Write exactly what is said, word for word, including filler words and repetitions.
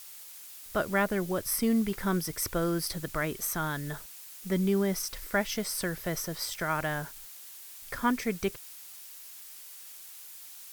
but rather what soon becomes exposed to the bright sun, the newest, freshest surface of strata, contradict